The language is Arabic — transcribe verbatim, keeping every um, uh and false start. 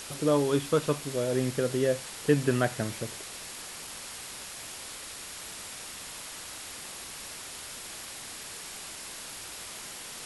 بس لو شوية شطة صغيرين كده دي تدي النكهة مش أكتر.